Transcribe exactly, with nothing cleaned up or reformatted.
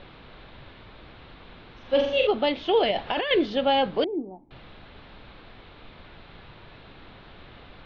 Спасибо большое, оранжевая было.